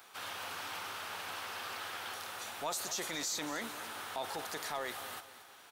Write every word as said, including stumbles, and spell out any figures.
Whilst the chicken is simmering, I'll cook the curry.